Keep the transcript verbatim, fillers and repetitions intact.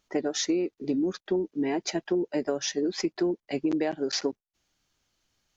erosi, limurtu, mehatxatu edo seduzitu egin behar duzu.